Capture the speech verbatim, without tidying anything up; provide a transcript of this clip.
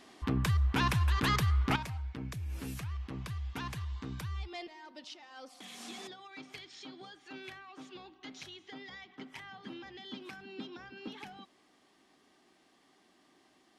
I'm an Albert Charles. Yeah, Lori said she was a mouse. Smoked the cheese and like an owl. Money, money, money, ho.